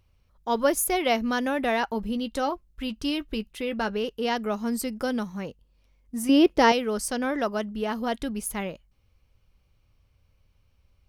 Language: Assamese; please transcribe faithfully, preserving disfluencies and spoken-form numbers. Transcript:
অৱশ্যে ৰেহমানৰ দ্বাৰা অভিনীত প্ৰীতিৰ পিতৃৰ বাবে এয়া গ্ৰহণযোগ্য নহয়, যিয়ে তাই ৰোছনৰ লগত বিয়া হোৱাটো বিচাৰে।